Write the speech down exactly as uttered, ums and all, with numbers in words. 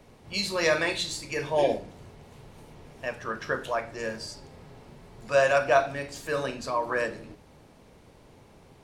Usually I'm anxious to get home after a trip like this, but I've got mixed feelings already.